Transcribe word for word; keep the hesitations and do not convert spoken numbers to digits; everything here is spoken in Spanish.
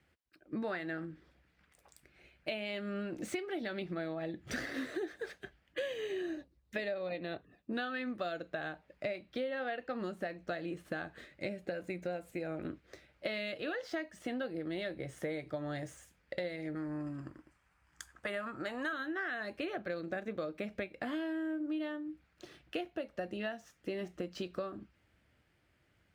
Bueno, eh, siempre es lo mismo igual. Pero bueno, no me importa. Eh, quiero ver cómo se actualiza esta situación. Eh, igual ya siento que medio que sé cómo es. Eh, pero no, nada, quería preguntar tipo, ¿qué expect- Ah, mira, ¿qué expectativas tiene este chico